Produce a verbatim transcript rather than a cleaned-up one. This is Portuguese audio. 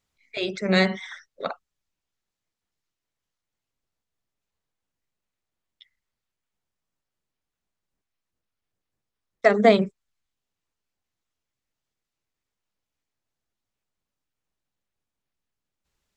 Feito, né? Também.